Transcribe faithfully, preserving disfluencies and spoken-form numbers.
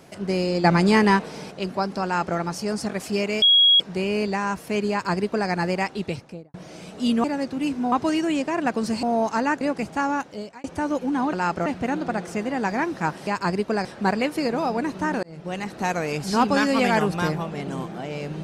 de la mañana en cuanto a la programación se refiere de la Feria Agrícola, Ganadera y Pesquera. Y no era de turismo, ha podido llegar la consejera Alá, creo que estaba, eh, ha estado una hora la esperando para acceder a la granja agrícola. Marlene Figueroa, buenas tardes. Buenas tardes. No sí, ha podido llegar menos, usted. Más o menos. Eh,